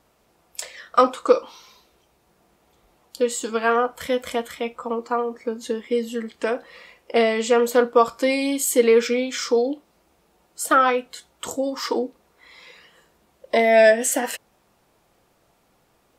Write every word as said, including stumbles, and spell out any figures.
En tout cas, je suis vraiment très très très contente là, du résultat. Euh, j'aime ça le porter, c'est léger, chaud, sans être trop chaud. Euh, ça fait